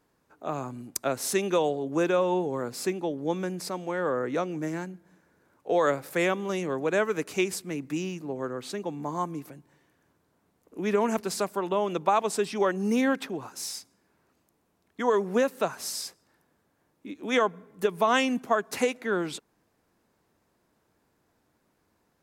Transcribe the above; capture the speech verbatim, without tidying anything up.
um, a single widow or a single woman somewhere or a young man or a family or whatever the case may be, Lord, or a single mom even. We don't have to suffer alone. The Bible says you are near to us. You are with us. We are divine partakers